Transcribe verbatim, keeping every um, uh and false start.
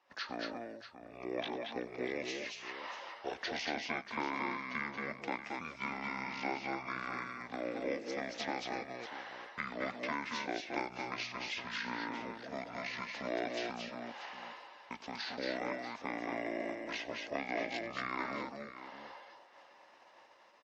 čo môžu pomôcť a čo sa týka týmu, tak ide za nami do oficena i otec a ten myslím si, že ukludní situáciu. Je to človek, by som povedal, z mieru.